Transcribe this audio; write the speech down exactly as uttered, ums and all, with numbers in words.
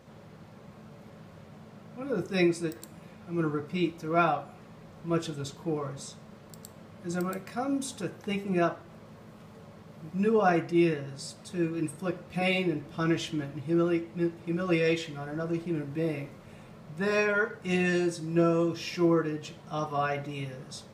One of the things that I'm going to repeat throughout much of this course is that when it comes to thinking up new ideas to inflict pain and punishment and humili humiliation on another human being, there is no shortage of ideas.